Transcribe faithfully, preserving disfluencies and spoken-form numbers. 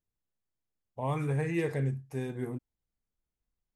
اه اللي هي كانت بيقول